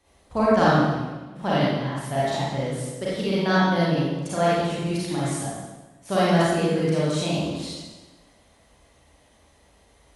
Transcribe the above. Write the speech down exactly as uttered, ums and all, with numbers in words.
Poor Don, what an ass that chap is, but he did not know me till I introduced myself, so I must be a good deal changed.